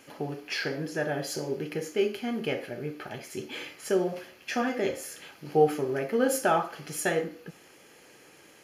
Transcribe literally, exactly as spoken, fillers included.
or trims that are sold, because they can get very pricey. So try this. Go for regular stock, decide